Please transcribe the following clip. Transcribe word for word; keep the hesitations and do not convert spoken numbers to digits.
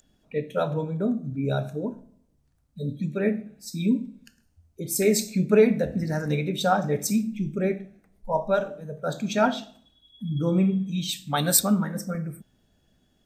tetrabromidone B R four, and cuprate C U. It says cuprate, that means it has a negative charge. Let's see, cuprate copper with a plus two charge, bromine each minus one, minus one into four.